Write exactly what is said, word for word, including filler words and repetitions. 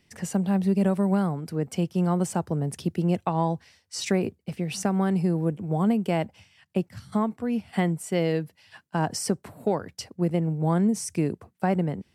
Because sometimes we get overwhelmed with taking all the supplements, keeping it all straight. If you're someone who would want to get a comprehensive uh, support within one scoop, vitamin,